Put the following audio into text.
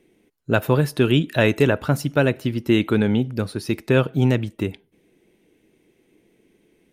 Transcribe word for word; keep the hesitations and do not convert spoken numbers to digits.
La foresterie a été la principale activité économique dans ce secteur inhabité.